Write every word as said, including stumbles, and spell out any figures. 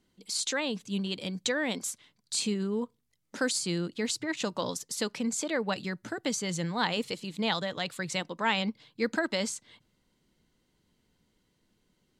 strength, you need endurance to pursue your spiritual goals. So consider what your purpose is in life. If you've nailed it, like for example, Brian, your purpose